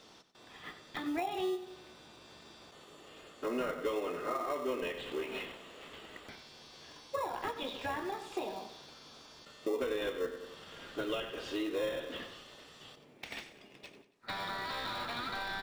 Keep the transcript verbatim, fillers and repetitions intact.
I'm ready. I'm not going. I'll, I'll go next week. Well, I'll just drive myself. Whatever. I'd like to see that.